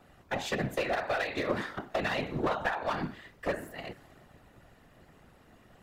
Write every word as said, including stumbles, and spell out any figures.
I shouldn't say that, but I do. And I love that one because